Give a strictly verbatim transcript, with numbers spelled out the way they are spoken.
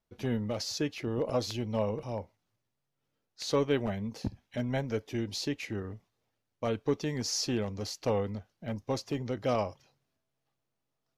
The tomb must seek you as you know how. So they went and made the tomb secure by putting a seal on the stone and posting the guard.